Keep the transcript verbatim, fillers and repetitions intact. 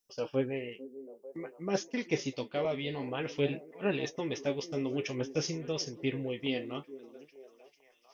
O sea, fue de, ma- más que el que si tocaba bien o mal, fue el, órale, esto me está gustando mucho, me está haciendo sentir muy bien, ¿no?